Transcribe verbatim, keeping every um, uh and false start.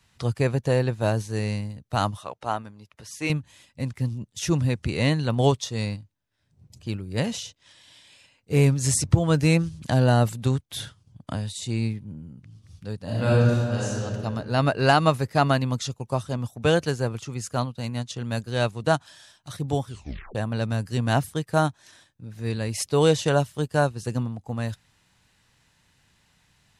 הרכבת האלה, ואז פעם אחר פעם הם נתפסים. אין כאן שום happy end, למרות שכאילו יש. זה סיפור מדהים על העבדות, שהיא, לא יודעת, למה, למה וכמה אני מרגישה כל כך מחוברת לזה, אבל שוב הזכרנו את העניין של מהגרי העבודה, החיבור הכי חשוב קיים על המהגרים מאפריקה, ולהיסטוריה של אפריקה, וזה גם המקום היחיד.